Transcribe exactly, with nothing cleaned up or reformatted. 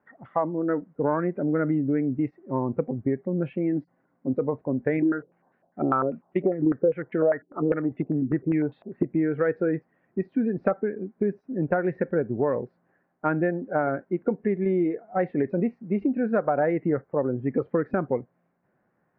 how I'm gonna run it. I'm gonna be doing this on top of virtual machines, on top of containers, uh, picking the infrastructure rights. I'm gonna be picking G P Us, C P Us, right? So it's it's two, separate, two entirely separate worlds, and then uh, it completely isolates. And this this introduces a variety of problems because, for example,